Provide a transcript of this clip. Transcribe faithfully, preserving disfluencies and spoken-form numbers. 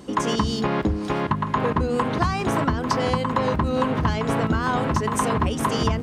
Baboon climbs the mountain, baboon climbs the mountain, so hasty and